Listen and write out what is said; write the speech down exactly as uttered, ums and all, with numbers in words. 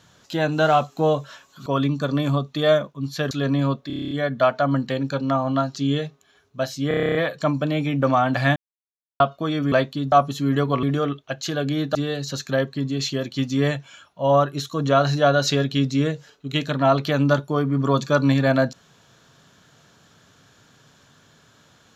के अंदर आपको कॉलिंग करनी होती है, उनसे लेनी होती है, डाटा मेंटेन करना होना चाहिए। बस ये कंपनी की डिमांड है। आपको ये लाइक कीजिए, आप इस वीडियो को वीडियो अच्छी लगी तो ये सब्सक्राइब कीजिए, शेयर कीजिए और इसको ज़्यादा से ज़्यादा शेयर कीजिए, क्योंकि करनाल के अंदर कोई भी बेरोजगार नहीं रहना।